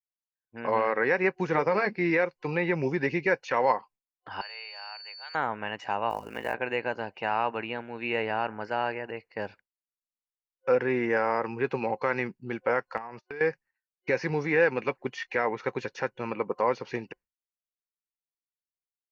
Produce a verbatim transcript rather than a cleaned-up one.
हम्म हम्म। और यार ये पूछ रहा था ना कि यार तुमने ये मूवी देखी क्या, चावा? अरे यार देखा ना, मैंने छावा हॉल में जाकर देखा था। क्या बढ़िया मूवी है यार, मजा आ गया देखकर। अरे यार मुझे तो मौका नहीं मिल पाया काम से। कैसी मूवी है, मतलब कुछ क्या उसका कुछ अच्छा तो मतलब बताओ सबसे।